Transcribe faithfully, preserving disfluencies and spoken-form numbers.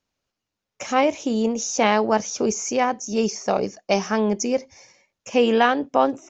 Caerhun, Llew, Arllwysiad, Ieithoedd, Ehangdir, Ceilan, Bont